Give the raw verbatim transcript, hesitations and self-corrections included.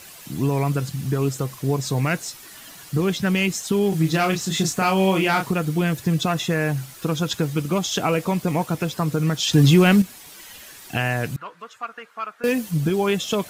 Lowlanders Białystok Warsaw Mecz. Byłeś na miejscu, widziałeś, co się stało. Ja akurat byłem w tym czasie troszeczkę w Bydgoszczy, ale kątem oka też tam ten mecz śledziłem. E, do, do czwartej kwarty było jeszcze ok,